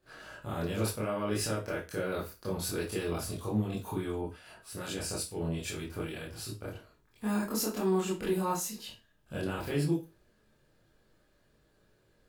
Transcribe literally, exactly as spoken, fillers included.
a nerozprávali sa, tak v tom svete vlastne komunikujú, snažia sa spolu niečo vytvoriť a je to super. A ako sa tam môžu prihlásiť? Na Facebook